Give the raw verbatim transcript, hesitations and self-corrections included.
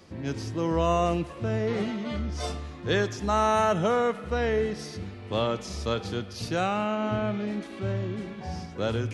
It's the wrong face, it's not her face, but such a charming face that it's